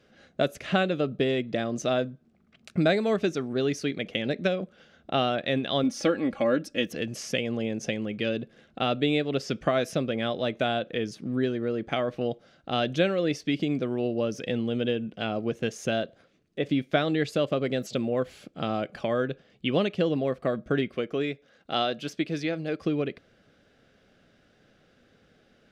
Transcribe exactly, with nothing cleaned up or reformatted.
That's kind of a big downside. Megamorph is a really sweet mechanic, though. Uh, and on certain cards, it's insanely, insanely good. Uh, being able to surprise something out like that is really, really powerful. Uh, generally speaking, the rule was in limited uh, with this set. If you found yourself up against a morph uh, card, you want to kill the morph card pretty quickly, uh, just because you have no clue what it